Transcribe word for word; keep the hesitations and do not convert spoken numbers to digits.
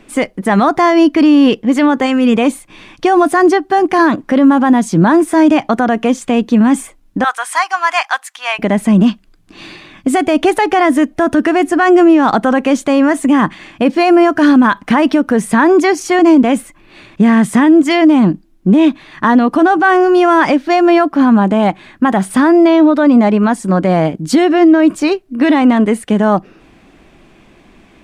ザ・モーターウィークリー、藤本エミリです。今日もさんじゅっぷんかん車話満載でお届けしていきます。どうぞ最後までお付き合いくださいね。さて、今朝からずっと特別番組をお届けしていますが、エフエム 横浜開局さんじゅっしゅうねんです。いやー、さんじゅうねん。ね、あの、この番組は エフエム 横浜でまださんねんほどになりますので、じゅうぶんのいちぐらいなんですけど、